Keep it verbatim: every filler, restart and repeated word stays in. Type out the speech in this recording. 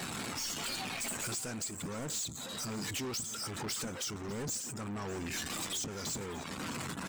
Estan situats just al costat sud-oest del nou ull, sota seu.